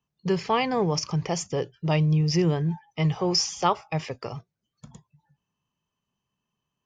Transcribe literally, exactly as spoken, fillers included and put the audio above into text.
The final was contested by New Zealand and host South Africa.